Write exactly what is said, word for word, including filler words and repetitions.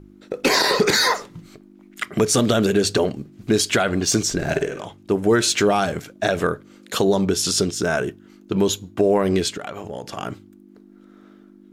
But sometimes I just don't miss driving to Cincinnati at all. The worst drive ever, Columbus to Cincinnati. The most boringest drive of all time.